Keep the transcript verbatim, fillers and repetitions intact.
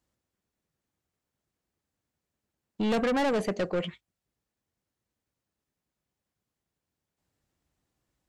Lo primero que se te ocurra.